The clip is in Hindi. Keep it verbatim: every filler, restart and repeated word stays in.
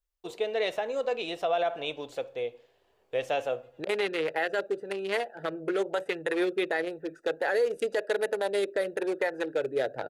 उसके अंदर ऐसा नहीं होता कि ये सवाल आप नहीं पूछ सकते, वैसा सब? नहीं नहीं नहीं, ऐसा कुछ नहीं है। हम लोग बस इंटरव्यू की टाइमिंग फिक्स करते हैं। अरे इसी चक्कर में तो मैंने एक का इंटरव्यू कैंसिल कर दिया था।